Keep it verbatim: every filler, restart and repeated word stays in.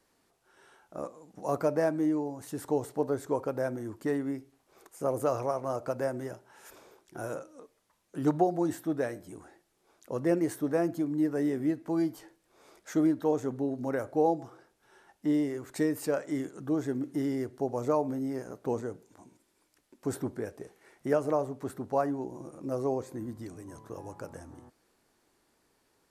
В академію, сільськогосподарську академію в Києві, зараз аграрна академія, любому із студентів. Один із студентів мені дає відповідь, що він теж був моряком і вчиться, і дуже і побажав мені теж поступити. Я зразу поступаю на заочне відділення туди в академії.